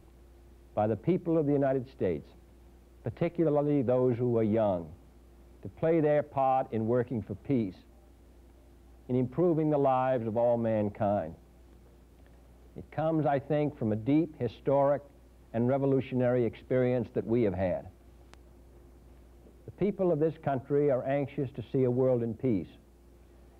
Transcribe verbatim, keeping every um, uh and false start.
by the people of the United States, particularly those who are young, to play their part in working for peace, in improving the lives of all mankind. It comes, I think, from a deep, historic, and revolutionary experience that we have had. The people of this country are anxious to see a world in peace,